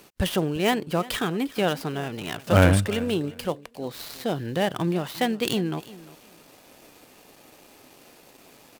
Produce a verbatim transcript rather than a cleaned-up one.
personligen, jag kan inte göra sådana övningar. För Nej. Då skulle min kropp gå sönder. Om jag kände in och